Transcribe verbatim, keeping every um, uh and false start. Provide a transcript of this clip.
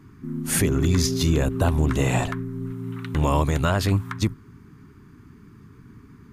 Feliz Dia da Mulher. Uma homenagem de